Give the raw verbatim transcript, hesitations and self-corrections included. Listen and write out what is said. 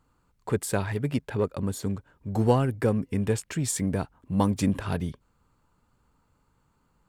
ꯈꯨꯠꯁꯥ ꯍꯩꯕꯒꯤ ꯊꯕꯛ ꯑꯃꯁꯨꯡ ꯒꯨꯋꯥꯔ ꯒꯝ ꯏꯟꯗꯁꯇ꯭ꯔꯤꯁꯤꯡꯗ ꯃꯥꯡꯖꯤꯟ ꯊꯥꯔꯤ ꯫